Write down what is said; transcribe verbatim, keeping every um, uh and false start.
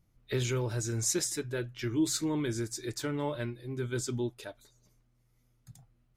Israel has insisted that Jerusalem is its eternal and indivisible capital.